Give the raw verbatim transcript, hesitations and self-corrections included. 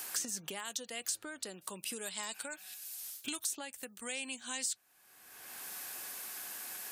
This gadget expert and computer hacker looks like the brainy high school